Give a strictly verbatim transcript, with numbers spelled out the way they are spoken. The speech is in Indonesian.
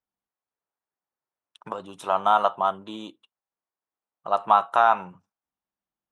Baju, celana, alat mandi, alat makan.